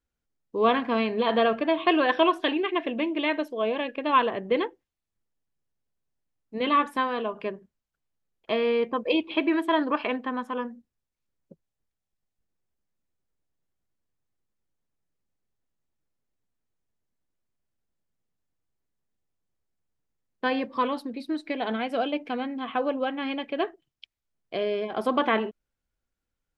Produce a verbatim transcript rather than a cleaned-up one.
وانا كمان. لا ده لو كده حلو، خلاص خلينا احنا في البنج لعبة صغيرة كده وعلى قدنا، نلعب سوا لو كده. آه طب ايه تحبي مثلا نروح امتى مثلا؟ طيب خلاص مفيش مشكلة. انا عايزة اقولك كمان هحاول وانا هنا كده آه، اظبط على